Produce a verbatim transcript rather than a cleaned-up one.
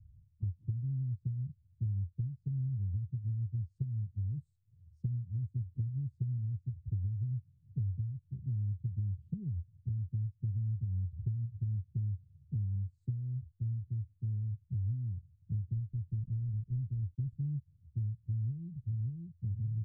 Humbling yourself, when you thank someone, you're recognizing someone else, someone else's goodness, someone else's provision, and that's what we want to do here on Thanksgiving Day in twenty twenty-two. And I'm so thankful for you. I'm thankful for all of our in-group listeners. Great, great, great.